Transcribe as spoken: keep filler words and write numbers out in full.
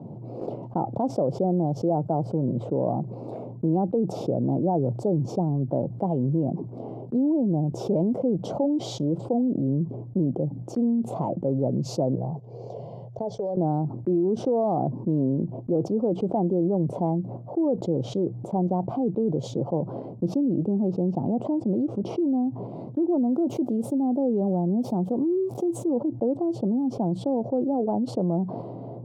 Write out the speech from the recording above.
好，他首先呢是要告诉你说，你要对钱呢要有正向的概念，因为呢钱可以充实丰盈你的精彩的人生哦。他说呢，比如说你有机会去饭店用餐，或者是参加派对的时候，你心里一定会先想要穿什么衣服去呢？如果能够去迪士尼乐园玩，你会想说，嗯，这次我会得到什么样享受，或要玩什么？